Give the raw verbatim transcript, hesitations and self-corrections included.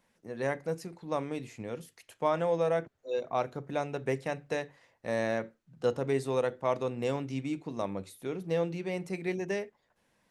React Native kullanmayı düşünüyoruz. Kütüphane olarak e, arka planda backend'de e, database olarak pardon NeonDB'yi kullanmak istiyoruz. NeonDB entegreli de